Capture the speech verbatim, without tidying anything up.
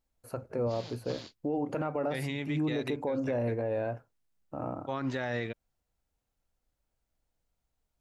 सकते हो आप इसे। वो उतना बड़ा कहीं भी सीपीयू लेके कैरी कर कौन सकते। जाएगा यार। हाँ। कौन जाएगा?